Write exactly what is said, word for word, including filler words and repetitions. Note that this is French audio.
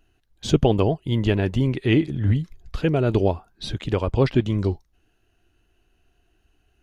Cependant, Indiana Ding est, lui, très maladroit, ce qui le rapproche de Dingo.